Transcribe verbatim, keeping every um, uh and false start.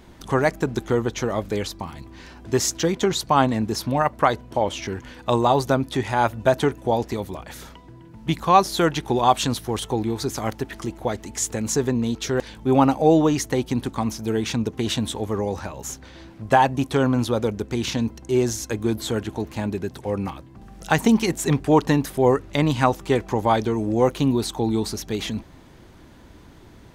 corrected the curvature of their spine. This straighter spine and this more upright posture allows them to have better quality of life. Because surgical options for scoliosis are typically quite extensive in nature, we want to always take into consideration the patient's overall health. That determines whether the patient is a good surgical candidate or not. I think it's important for any healthcare provider working with scoliosis patients